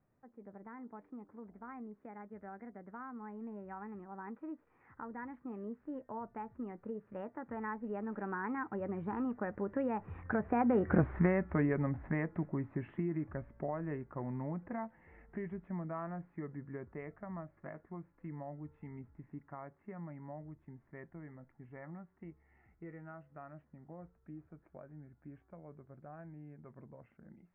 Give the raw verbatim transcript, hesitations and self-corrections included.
Dobar dan, počinje Klub dva, emisija Radio Beograda dva. Moje ime je Jovana Milovančević, a u današnjoj emisiji o pesmi od tri sveta, to je naziv jednog romana o jednoj ženi koja putuje kroz sebe i kroz svet, o jednom svetu koji se širi ka spolja i ka unutra. Pričat ćemo danas i o bibliotekama, svetlosti, mogućim mistifikacijama i mogućim svetovima književnosti, jer je naš današnji gost, pisac Vladimir Pištalo. Dobar dan i dobrodošli u emisiju.